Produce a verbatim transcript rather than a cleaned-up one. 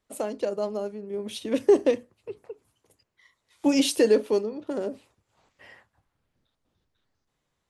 Sanki adamlar bilmiyormuş gibi. Bu iş telefonum. Ha.